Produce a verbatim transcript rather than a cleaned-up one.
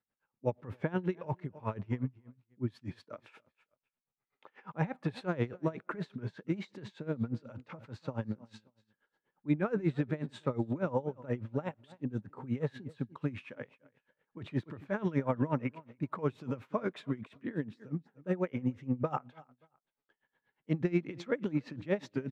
What profoundly occupied him was this stuff. I have to say, late Christmas, Easter sermons are tough assignments. We know these events so well, they've lapsed into the quiescence of cliche, which is profoundly ironic because to the folks who experienced them, they were anything but. Indeed, it's readily suggested